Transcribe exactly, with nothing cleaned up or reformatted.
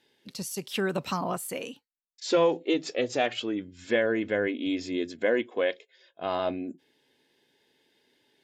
to secure the policy? So it's it's actually very, very easy. It's very quick. Um,